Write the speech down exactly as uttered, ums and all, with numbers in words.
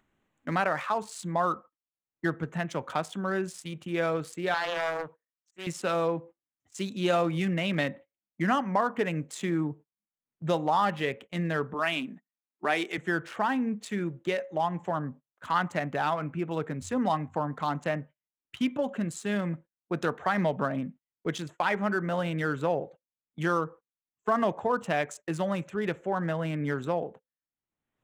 No matter how smart your potential customer is, C T O, C I O, C I S O, C E O, you name it, you're not marketing to the logic in their brain, right? If you're trying to get long form content out and people to consume long form content, people consume with their primal brain, which is five hundred million years old. Your frontal cortex is only three to four million years old.